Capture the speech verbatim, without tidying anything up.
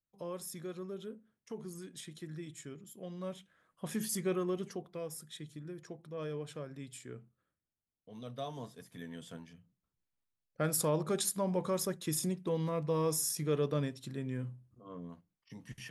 Ağır sigaraları çok hızlı şekilde içiyoruz. Onlar hafif sigaraları çok daha sık şekilde ve çok daha yavaş halde içiyor. Onlar daha mı az etkileniyor sence? Yani sağlık açısından bakarsak kesinlikle onlar daha az sigaradan etkileniyor. Ha. Çünkü